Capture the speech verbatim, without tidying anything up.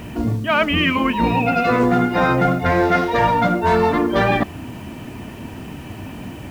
Я милую.